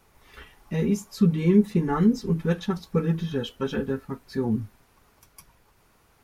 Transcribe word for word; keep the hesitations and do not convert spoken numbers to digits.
Er ist zudem finanz- und wirtschaftspolitischer Sprecher der Fraktion.